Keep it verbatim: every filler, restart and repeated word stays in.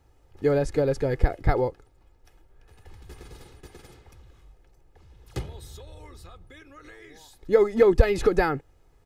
Yo, let's go, let's go. Cat, catwalk. All souls have been released. Yo, yo, Danny's got down.